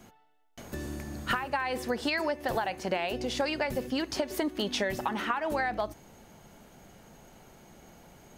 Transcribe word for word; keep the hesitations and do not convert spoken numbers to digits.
Hi guys, we're here with Fitletic today to show you guys a few tips and features on how to wear a belt